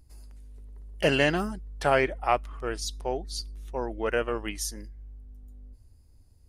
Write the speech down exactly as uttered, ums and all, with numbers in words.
Elena tied up her spouse for whatever reason.